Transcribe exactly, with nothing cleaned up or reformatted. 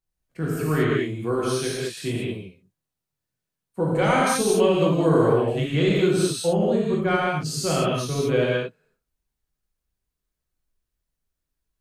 chapter three, verse sixteen. For God so loved the world, he gave his only begotten Son, so that